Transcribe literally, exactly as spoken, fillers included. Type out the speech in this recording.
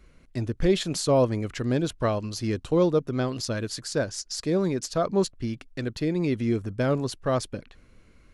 In the patient solving of tremendous problems, he had toiled up the mountainside of success, scaling its topmost peak and obtaining a view of the boundless prospect.